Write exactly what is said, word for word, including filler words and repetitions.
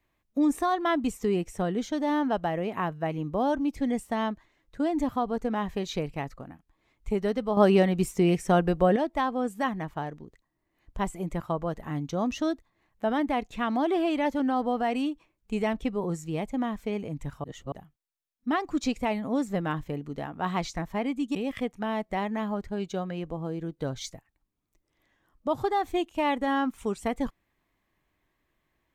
اون سال من بیست و یک ساله شدم و برای اولین بار میتونستم تو انتخابات محفل شرکت کنم. تعداد بهائیان بیست و یک سال به بالا دوازده نفر بود. پس انتخابات انجام شد و من در کمال حیرت و ناباوری دیدم که به عضویت محفل انتخاب شدم. من کوچکترین عضو محفل بودم و هشت نفر دیگه خدمت در نهادهای جامعه بهایی رو داشتن. با خودم فکر کردم فرصت